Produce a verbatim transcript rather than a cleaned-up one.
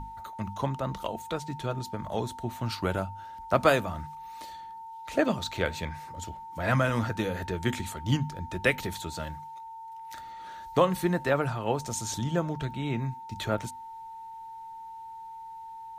und kommt dann drauf, dass die Turtles beim Ausbruch von Shredder dabei waren. Cleveres Kerlchen. Also meiner Meinung nach hätte er, hätte er wirklich verdient, ein Detective zu sein. Don findet derweil heraus, dass das lila Mutagen die Turtles